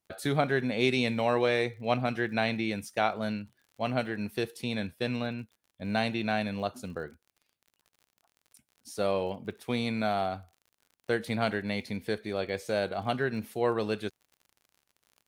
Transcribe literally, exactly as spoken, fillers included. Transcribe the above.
two hundred eighty in Norway, one hundred ninety in Scotland, one hundred fifteen in Finland, and ninety-nine in Luxembourg. So between uh, thirteen hundred and eighteen fifty, like I said, one hundred four religious